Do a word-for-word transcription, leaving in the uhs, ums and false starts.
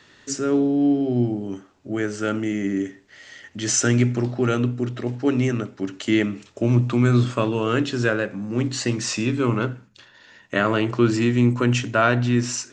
o, o exame de sangue procurando por troponina, porque, como tu mesmo falou antes, ela é muito sensível, né? Ela, inclusive, em quantidades